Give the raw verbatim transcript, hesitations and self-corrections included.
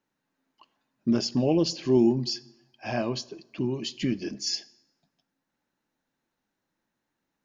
The smallest rooms housed two students.